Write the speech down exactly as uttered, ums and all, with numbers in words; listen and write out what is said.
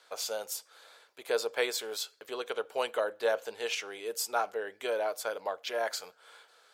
a sense, because the Pacers, if you look at their point guard depth and history, it's not very good outside of Mark Jackson.